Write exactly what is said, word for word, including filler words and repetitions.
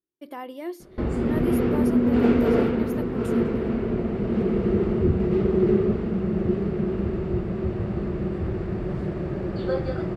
Propietàries no disposen de tantes eines de consulta.